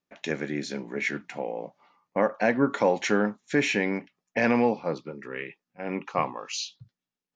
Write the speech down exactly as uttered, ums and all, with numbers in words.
activities in Richard Toll are agriculture, fishing, animal husbandry, and commerce.